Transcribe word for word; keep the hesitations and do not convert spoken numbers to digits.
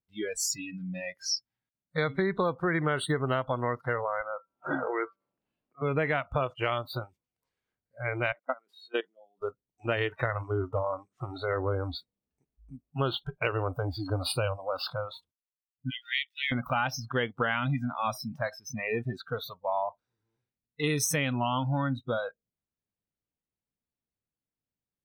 U S C in the mix. Yeah, people have pretty much given up on North Carolina with well, they got Puff Johnson, and that kind of signaled that they had kind of moved on from Zaire Williams. Most everyone thinks he's going to stay on the West Coast. The great player in the class is Greg Brown. He's an Austin, Texas native. His crystal ball is saying Longhorns, but